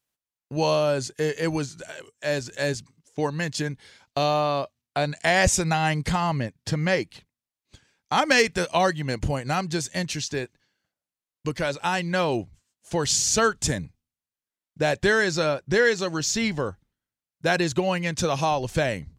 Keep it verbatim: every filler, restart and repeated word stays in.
was it, it was as as aforementioned uh, an asinine comment to make. I made the argument point, and I'm just interested because I know for certain that there is a there is a receiver that is going into the Hall of Fame.